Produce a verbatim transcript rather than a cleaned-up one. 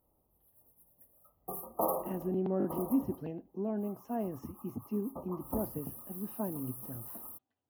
As an emerging discipline, learning science is still in the process of defining itself.